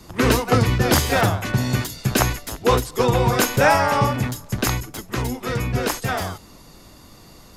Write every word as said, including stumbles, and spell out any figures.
Groove in this town. What's going down?